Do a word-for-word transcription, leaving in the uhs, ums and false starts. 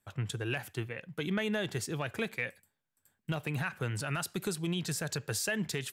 button to the left of it. But you may notice if I click it, nothing happens, and that's because we need to set a percentage